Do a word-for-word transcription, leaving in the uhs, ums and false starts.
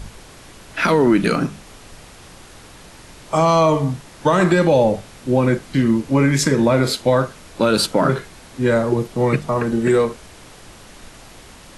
How are we doing? Um, Brian Daboll wanted to, what did he say, light a spark? Light a spark. With, yeah, with one of Tommy DeVito.